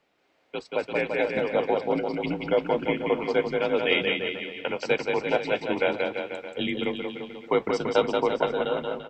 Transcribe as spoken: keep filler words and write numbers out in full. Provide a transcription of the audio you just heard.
Los patriarcas apóstoles nunca podrían conocer nada de ella, a no ser por la escritura. El libro fue presentado por Santa Ana